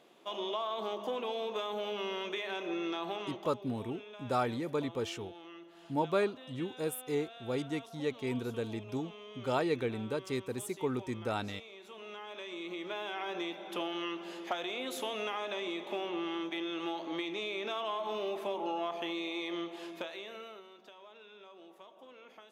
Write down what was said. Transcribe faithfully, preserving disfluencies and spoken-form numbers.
ಇಪ್ಪತ್ಮೂರು ದಾಳಿಯ ಬಲಿಪಶು. Mobile USA ವೈದ್ಯಕೀಯ ಕೇಂದ್ರದಲ್ಲಿದ್ದು ಗಾಯಗಳಿಂದ ಚೇತರಿಸಿಕೊಳ್ಳುತ್ತಿದ್ದಾನೆ.